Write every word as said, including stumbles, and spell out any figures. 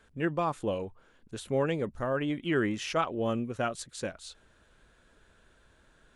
Near Buffalo, this morning a party of Eries shot one without success.